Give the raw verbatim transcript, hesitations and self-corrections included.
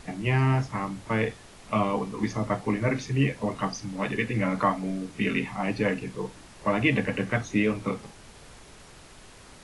ikannya sampai uh, untuk wisata kuliner di sini lengkap semua. Jadi tinggal kamu pilih aja gitu. Apalagi dekat-dekat sih untuk